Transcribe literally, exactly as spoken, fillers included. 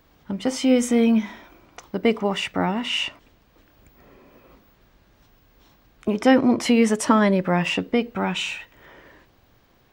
I'm just using the big wash brush. You don't want to use a tiny brush. A big brush